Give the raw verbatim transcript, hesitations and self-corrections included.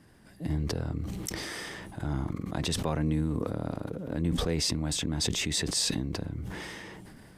And um, um, I just bought a new uh, a new place in Western Massachusetts, and um,